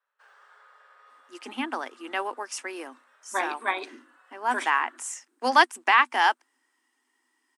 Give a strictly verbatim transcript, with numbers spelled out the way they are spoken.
you can handle it. You know what works for you. So, right, right. I love for that. Well, let's back up